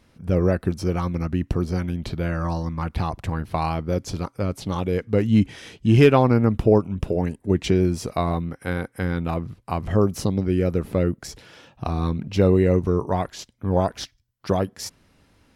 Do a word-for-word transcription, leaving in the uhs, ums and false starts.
the records that I'm going to be presenting today are all in my top twenty-five. That's not, that's not it. But you you hit on an important point, which is, um, and, and I've I've heard some of the other folks, um, Joey over at Rock Rock Strikes